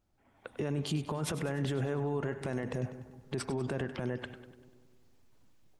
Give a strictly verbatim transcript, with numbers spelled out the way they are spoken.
यानी कि कौन सा प्लैनेट जो है वो रेड प्लैनेट है, जिसको बोलते हैं रेड प्लैनेट।